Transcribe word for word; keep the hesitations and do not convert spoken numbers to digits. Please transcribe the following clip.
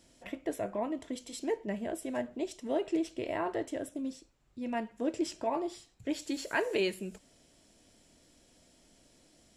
kriegt das auch gar nicht richtig mit. Na, hier ist jemand nicht wirklich geerdet, hier ist nämlich jemand wirklich gar nicht richtig anwesend.